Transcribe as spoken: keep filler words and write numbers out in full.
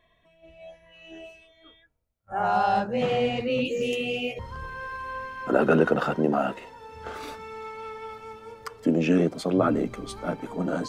على الأقل كان أخذني معاكي. تيجي جاي تصلى عليك واستقبلك وناس